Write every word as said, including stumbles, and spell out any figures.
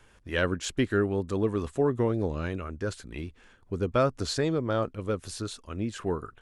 The average speaker will deliver the foregoing line on destiny with about the same amount of emphasis on each word.